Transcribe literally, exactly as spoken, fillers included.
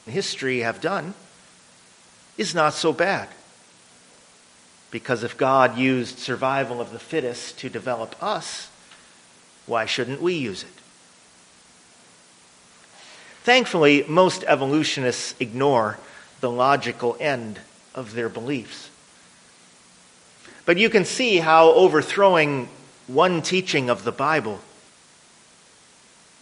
in history have done is not so bad. Because if God used survival of the fittest to develop us, why shouldn't we use it? Thankfully, most evolutionists ignore the logical end of their beliefs. But you can see how overthrowing one teaching of the Bible